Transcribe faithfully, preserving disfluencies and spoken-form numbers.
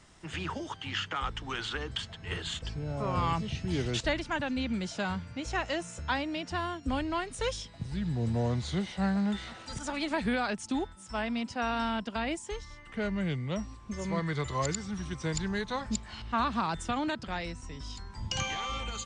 wie hoch die Statue selbst ist. Ja, das ist schwierig. Stell dich mal daneben, Micha. Micha ist ein Meter neunundneunzig? siebenundneunzig eigentlich. Das ist auf jeden Fall höher als du. zwei Meter dreißig? Käme hin, ne? So zwei Meter dreißig sind wie viel Zentimeter? Haha, zweihundertdreißig.